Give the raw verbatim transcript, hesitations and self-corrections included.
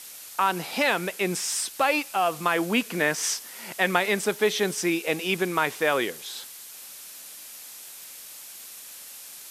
on him in spite of my weakness and my insufficiency and even my failures.